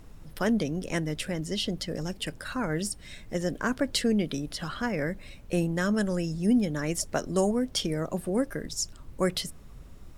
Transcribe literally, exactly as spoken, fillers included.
funding and the transition to electric cars as an opportunity to hire a nominally unionized but lower tier of workers, or to